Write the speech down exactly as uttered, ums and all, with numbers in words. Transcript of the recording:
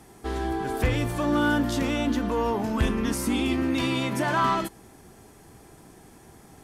the faithful, unchangeable witness he needs at all.